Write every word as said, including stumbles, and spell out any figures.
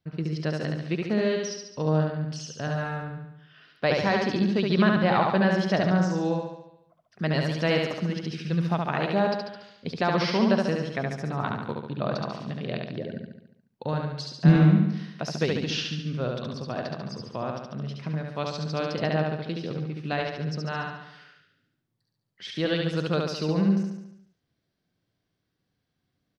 wie sich das entwickelt. Und ähm, weil ich halte ihn für jemanden, der auch wenn er sich da immer so, wenn er sich da jetzt offensichtlich vielem verweigert, ich glaube schon, dass er sich ganz genau anguckt, wie Leute auf ihn reagieren und ähm, was über ihn geschrieben wird und so weiter und so fort. Und ich kann mir vorstellen, sollte er da wirklich irgendwie vielleicht in so einer schwierigen Situation